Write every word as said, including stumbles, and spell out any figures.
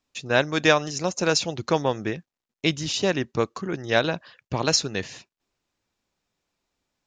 National modernise l'installation de Cambambe, édifiée à l'époque coloniale par Laceaunef.